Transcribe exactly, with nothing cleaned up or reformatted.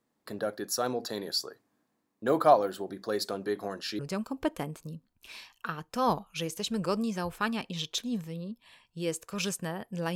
conducted simultaneously. No collars will be placed on bighorn sheep. Ludziom kompetentni. A to, że jesteśmy godni zaufania i życzliwi, jest korzystne dla